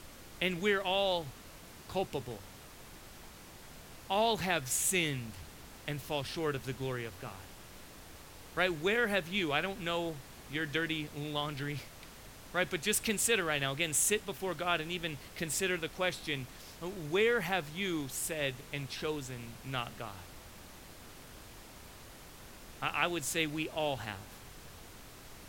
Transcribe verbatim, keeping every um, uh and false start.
And we're all culpable. All have sinned and fall short of the glory of God. Right? Where have you, I don't know your dirty laundry, right? But just consider right now, again, sit before God and even consider the question, where have you said and chosen not God? I, I would say we all have.